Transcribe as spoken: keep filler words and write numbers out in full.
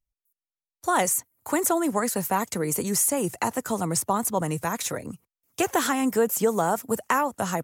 Plus, Quince only works with factories that use safe, ethical, and responsible manufacturing. Get the high-end goods you'll love without the high